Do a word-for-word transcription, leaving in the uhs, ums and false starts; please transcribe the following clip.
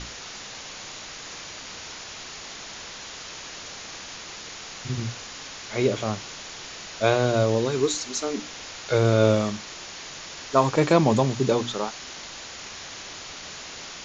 إمم. حقيقة فعلًا. آآ والله بُص مثلًا آآ لأ هو كده، كده الموضوع مفيد أوي بصراحة.